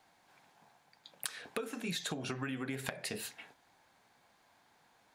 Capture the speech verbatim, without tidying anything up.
Both of these tools are really, really effective.